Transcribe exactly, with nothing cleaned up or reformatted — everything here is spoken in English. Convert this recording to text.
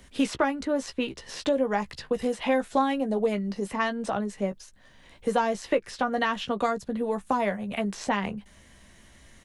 He sprang to his feet, stood erect, with his hair flying in the wind, his hands on his hips, his eyes fixed on the National Guardsmen who were firing, and sang.